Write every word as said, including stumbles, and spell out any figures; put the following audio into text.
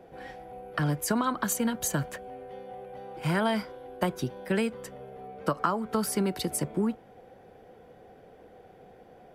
Ale co mám asi napsat? Hele, tati, klid, to auto si mi přece půjde.